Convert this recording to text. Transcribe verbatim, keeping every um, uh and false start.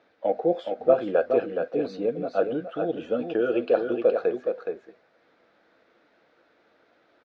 En course, Barilla termine onzième à deux tours du vainqueur Riccardo Patrese.